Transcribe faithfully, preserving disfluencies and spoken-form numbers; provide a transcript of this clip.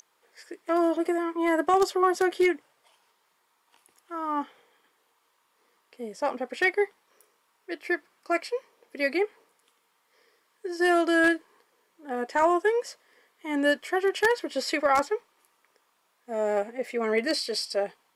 Oh, look at that. Yeah, the Bulbasaur one's so cute. Aw. Okay, Salt and Pepper Shaker. Red Trip Collection. Video game. Zelda uh, towel things. And the treasure chest, which is super awesome. Uh, if you want to read this, just uh,